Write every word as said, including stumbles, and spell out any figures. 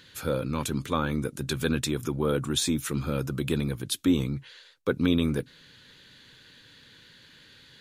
her not implying that the divinity of the word received from her the beginning of its being, but meaning that